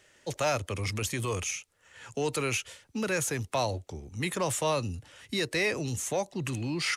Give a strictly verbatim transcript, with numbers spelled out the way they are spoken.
Voltar para os bastidores. Outras merecem palco, microfone e até um foco de luz